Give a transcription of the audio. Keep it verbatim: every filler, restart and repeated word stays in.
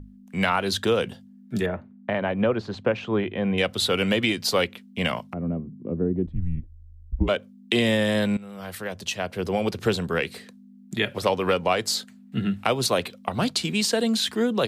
not as good. Yeah. And I noticed especially in the episode, and maybe it's like, you know, I don't have a very good T V, but in, I forgot the chapter, the one with the prison break. Yeah. With all the red lights. Mm-hmm. I was like, are my T V settings screwed? Like,